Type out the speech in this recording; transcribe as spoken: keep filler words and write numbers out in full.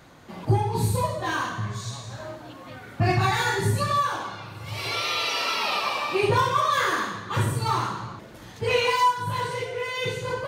como soldados. Preparados, sim ou não? Então vamos lá. Assim, ó. Crianças de Cristo.